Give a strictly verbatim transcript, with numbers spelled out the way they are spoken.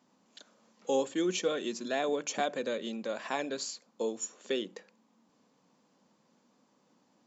Our future is never trapped in the hands of fate.